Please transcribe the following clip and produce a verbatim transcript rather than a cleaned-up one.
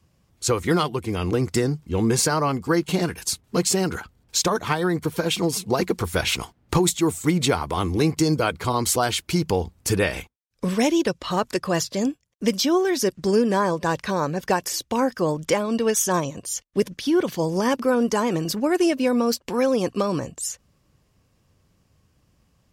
So if you're not looking on LinkedIn, you'll miss out on great candidates like Sandra. Start hiring professionals like a professional. Post your free job on linkedin dot com slash people today. Ready to pop the question? The jewelers at Blue Nile dot com have got sparkle down to a science with beautiful lab-grown diamonds worthy of your most brilliant moments.